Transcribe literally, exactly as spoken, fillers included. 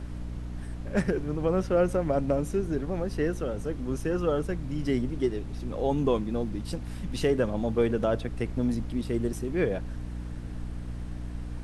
Evet, bunu bana sorarsan ben dansöz derim ama şeye sorarsak, Buse'ye sorarsak D J gibi gelebilir. Şimdi on doğum gün olduğu için bir şey demem ama böyle daha çok tekno müzik gibi şeyleri seviyor ya.